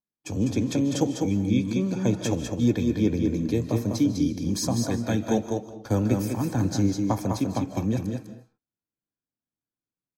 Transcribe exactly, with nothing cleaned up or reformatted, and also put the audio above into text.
總整增速源已經係從二零二零年嘅百分之二點三嘅低谷，強力反彈至百分之八點一。